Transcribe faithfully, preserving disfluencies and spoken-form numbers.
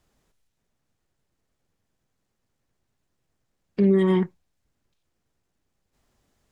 É.